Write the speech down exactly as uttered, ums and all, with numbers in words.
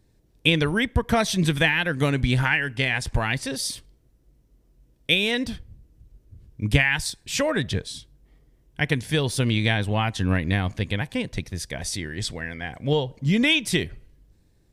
And the repercussions of that are going to be higher gas prices and gas shortages. I can feel some of you guys watching right now thinking, I can't take this guy serious wearing that. Well, you need to.